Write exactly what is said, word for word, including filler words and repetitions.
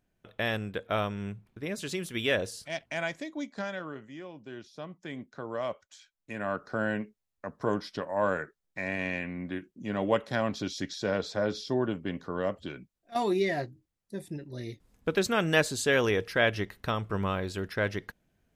And um, the answer seems to be yes. And, and I think we kind of revealed there's something corrupt in our current approach to art. And, you know, what counts as success has sort of been corrupted. Oh, yeah, definitely. But there's not necessarily a tragic compromise or tragic